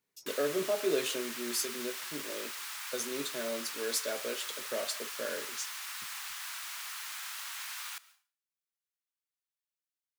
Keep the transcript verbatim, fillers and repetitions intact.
The urban population grew significantly as new towns were established across the prairies.